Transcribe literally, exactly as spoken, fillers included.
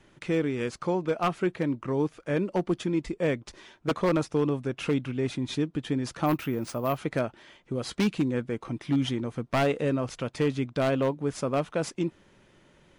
Kerry has called the African Growth and Opportunity Act the cornerstone of the trade relationship between his country and South Africa. He was speaking at the conclusion of a biennial strategic dialogue with South Africa's in